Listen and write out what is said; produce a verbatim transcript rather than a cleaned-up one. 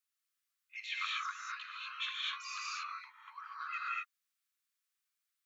هیچ وقت